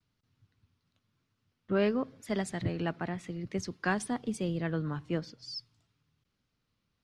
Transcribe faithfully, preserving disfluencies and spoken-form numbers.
Luego se las arregla para salir de su casa y seguir a los mafiosos.